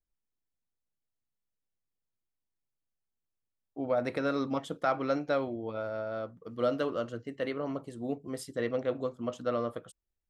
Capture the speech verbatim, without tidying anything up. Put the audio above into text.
وبعد كده الماتش بتاع بولندا و بولندا والارجنتين تقريبا هم كسبوه، ميسي تقريبا جاب جون في الماتش ده لو انا فاكر.